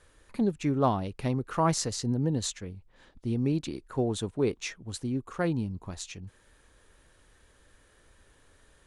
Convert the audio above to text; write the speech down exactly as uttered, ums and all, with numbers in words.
second of July came a crisis in the ministry, the immediate cause of which was the Ukrainian question.